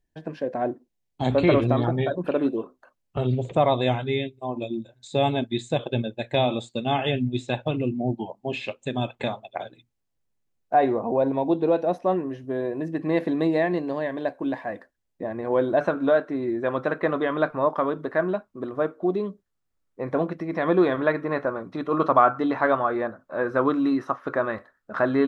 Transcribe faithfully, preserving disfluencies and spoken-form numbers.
انت مش هيتعلم. فانت لو أكيد استعملت يعني. التعليم فده بيضرك. المفترض يعني إنه الإنسان بيستخدم الذكاء الاصطناعي إنه يسهل له الموضوع، مش اعتماد كامل عليه. ايوه، هو اللي موجود دلوقتي اصلا مش بنسبه مية في المية يعني ان هو يعمل لك كل حاجه. يعني هو للاسف دلوقتي زي ما قلت لك كانوا بيعمل لك مواقع ويب كامله بالفايب كودينج. انت ممكن تيجي تعمله يعمل لك الدنيا تمام، تيجي تقول له طب عدل لي حاجه معينه، آه، زود لي صف كمان، خلي